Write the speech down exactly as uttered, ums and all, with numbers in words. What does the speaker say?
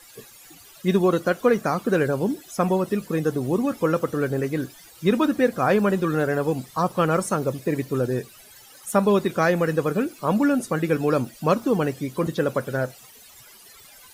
இது ஒரு தற்கொலை தாக்குதல் எனவும் சம்பவத்தில் குறைந்தது ஒருவர் கொல்லப்பட்டுள்ள நிலையில் இருபது பேர் காயமடைந்துள்ளனர் எனவும் ஆப்கான் அரசாங்கம் தெரிவித்துள்ளது. சம்பவத்தில் காயமடைந்தவர்கள் ஆம்புலன்ஸ் வண்டிகள் மூலம் மருத்துவமனைக்கு கொண்டு செல்லப்பட்டனர்.